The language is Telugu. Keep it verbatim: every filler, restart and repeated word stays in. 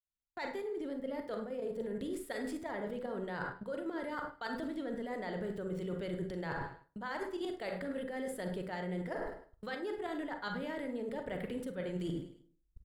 పద్దెనిమిది వందల తొంభై ఐదు నుండి సంచిత అడవిగా ఉన్న గోరుమారా పంతొమ్మిది వందల నలభై తొమ్మిదిలో పెరుగుతున్న భారతీయ ఖడ్గమృగాల సంఖ్య కారణంగా వన్యప్రాణుల అభయారణ్యంగా ప్రకటించబడింది.